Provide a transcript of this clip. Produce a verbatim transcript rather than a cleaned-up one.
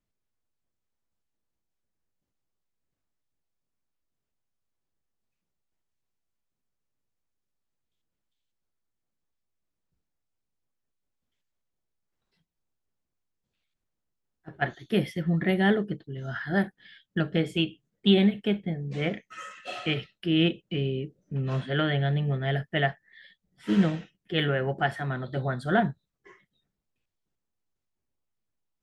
Aparte que ese es un regalo que tú le vas a dar. Lo que sí tienes que entender es que eh, no se lo den a ninguna de las pelas, sino que luego pasa a manos de Juan Solano.